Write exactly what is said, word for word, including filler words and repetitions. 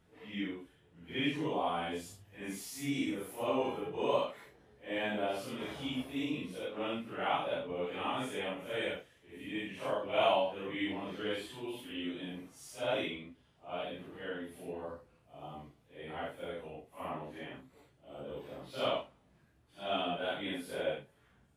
you visualize and see the flow of the book and uh, some of the key themes that run throughout that book. And honestly, I'm going to tell you, if you did your chart well, it'll be one of the greatest tools for you in studying uh, and preparing for um, a hypothetical final exam uh, that will come. So, uh, that being said,